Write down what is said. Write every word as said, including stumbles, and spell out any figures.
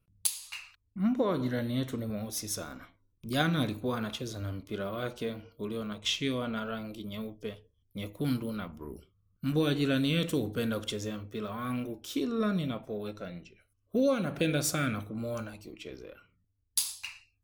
Mbwa wa jirani yetu ni mweusi sana. Jana alikuwa anacheza na mpira wake ulionakishiwa na rangi nyeupe, nyekundu na blue. Mbwa wa jirani yetu hupenda kuchezea mpira wangu kila ninapoweka nje. Huwa anapenda sana kumuona akiuchezea.